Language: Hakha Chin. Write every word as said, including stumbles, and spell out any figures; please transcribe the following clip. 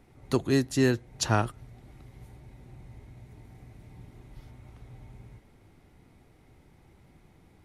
Tuk i cir ṭhak.